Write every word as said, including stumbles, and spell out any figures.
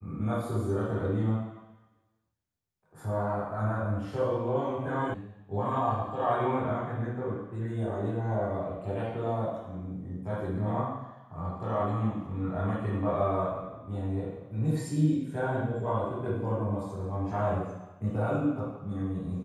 نفس الزيارات القديمة. فأنا إن شاء الله ممكن أعمل، وأنا هقترح عليهم الأماكن اللي أنت قلت لي عليها كرحلة م- بتاعت الجامعة. هقترح عليهم الأماكن بقى. يعني نفسي فعلا يطلع على فكرة بره مصر، فمش عارف أنت هل طب يعني